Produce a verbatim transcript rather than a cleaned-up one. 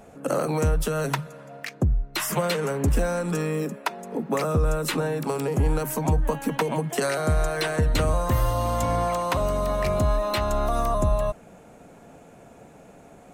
Dog me a try. Smile and candid. Up all last night, money enough for my pocket, but my car right now.